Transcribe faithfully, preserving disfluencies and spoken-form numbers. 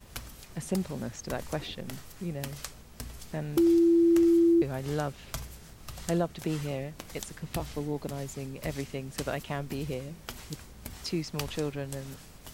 a simpleness to that question, you know. And I love, I love to be here. It's a kerfuffle organising everything so that I can be here with two small children and